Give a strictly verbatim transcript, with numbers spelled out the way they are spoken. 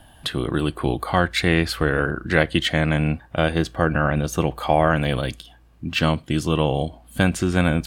to a really cool car chase where Jackie Chan and uh, his partner are in this little car and they like jump these little fences in it.